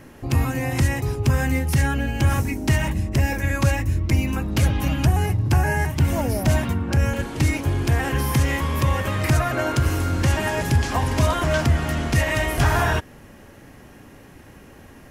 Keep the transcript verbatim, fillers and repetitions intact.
On your head, run it down and I'll be there everywhere. Be my captain like I that melody, medicine for the color that I wanna dance.